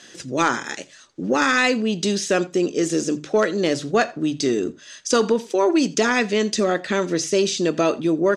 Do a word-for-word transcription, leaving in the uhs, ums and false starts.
Why? Why we do something is as important as what we do. So before we dive into our conversation about your work